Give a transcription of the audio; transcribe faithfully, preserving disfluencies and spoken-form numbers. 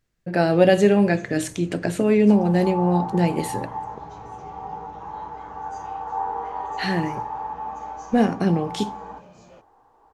なんかブラジル音楽が好きとかそういうのも何もないです。はい。まあ、あの、き